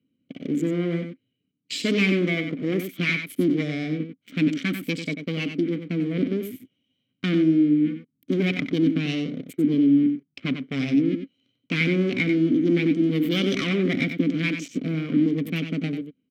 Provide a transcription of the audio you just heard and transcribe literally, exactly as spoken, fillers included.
so schillernde, großherzige, fantastische, kreative Person ist. Ähm, die gehört auf jeden Fall zu den Top-Folgen. Dann ähm, jemand, die mir sehr die Augen geöffnet hat äh, und mir gezeigt hat, dass es